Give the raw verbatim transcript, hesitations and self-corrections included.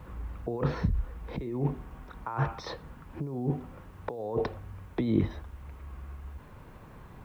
wrth, hyw, at, nhw, bod, bydd.